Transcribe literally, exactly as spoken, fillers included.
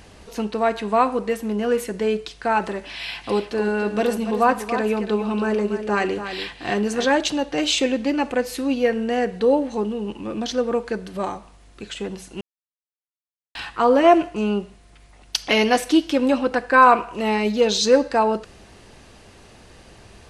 Акцентувати увагу, де змінилися деякі кадри. От Березнеговацький район, Довгомеля, Віталій. Незважаючи на те, що людина працює недовго, ну, можливо, роки два, якщо я не знаю. Але наскільки в нього така є жилка, от